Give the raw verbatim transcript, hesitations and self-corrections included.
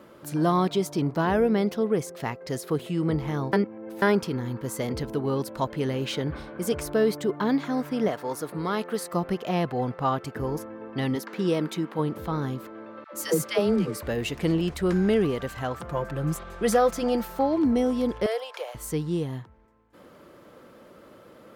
largest environmental risk factors for human health, and ninety-nine percent of the world's population is exposed to unhealthy levels of microscopic airborne particles known as P M two point five. Sustained exposure can lead to a myriad of health problems, resulting in four million early deaths a year.